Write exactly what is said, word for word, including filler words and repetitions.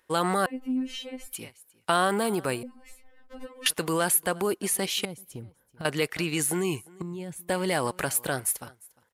ломает ее счастье, а она не боялась, что была с тобой и со счастьем, а для кривизны не оставляла пространства.